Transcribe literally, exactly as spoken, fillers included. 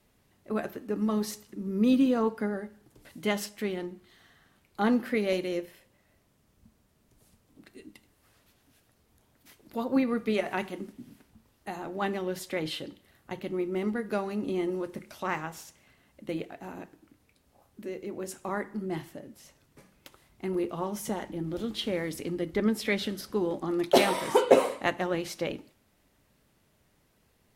The most mediocre, pedestrian, uncreative, what we were being, I can, uh, one illustration. I can remember going in with the class, the, uh, the it was art methods. And we all sat in little chairs in the demonstration school on the campus at L A State.